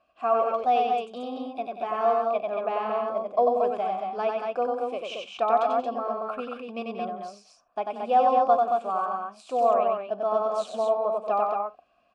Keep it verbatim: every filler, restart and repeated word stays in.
how it played in and about and around and over them like a goldfish darting among creepy minnows, like a yellow butterfly soaring above a swarm of dark